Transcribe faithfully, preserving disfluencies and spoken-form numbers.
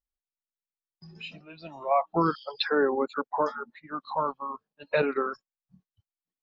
She lives in Rockford, Ontario with her partner Peter Carver, an editor.